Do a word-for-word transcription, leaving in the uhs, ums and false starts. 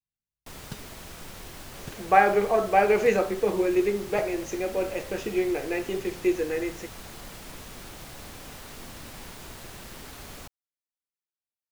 Biogra- biographies of people who were living back in Singapore, especially during like nineteen fifties and nineteen sixties.